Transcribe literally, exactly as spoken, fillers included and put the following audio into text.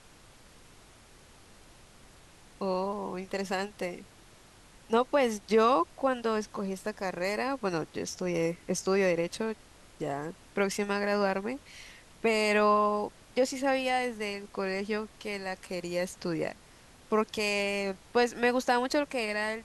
Oh, interesante. No, pues yo cuando escogí esta carrera, bueno, yo estudié, estudio derecho, ya próxima a graduarme, pero yo sí sabía desde el colegio que la quería estudiar, porque pues me gustaba mucho lo que era el